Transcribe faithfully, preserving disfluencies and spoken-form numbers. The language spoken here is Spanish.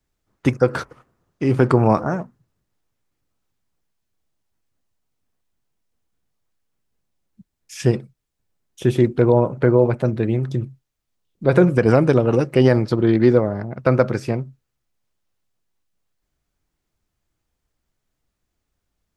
TikTok. Y fue como, ah, sí, sí, sí, pegó, pegó bastante bien. que- Bastante interesante, la verdad, que hayan sobrevivido a, a tanta presión.